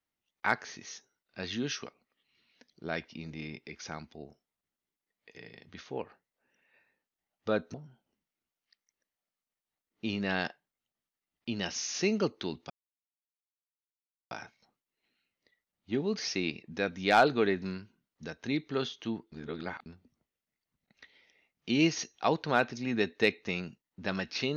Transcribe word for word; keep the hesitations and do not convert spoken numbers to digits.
axis as usual, like in the example uh, before. But in a in a single toolpath, you will see that the algorithm, the three plus two, is automatically detecting the machine